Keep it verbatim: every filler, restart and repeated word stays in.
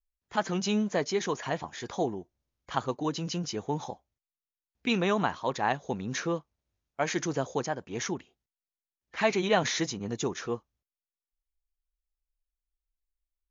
他曾经在接受采访时透露，他和郭晶晶结婚后，并没有买豪宅或名车，而是住在霍家的别墅里，开着一辆十几年的旧车。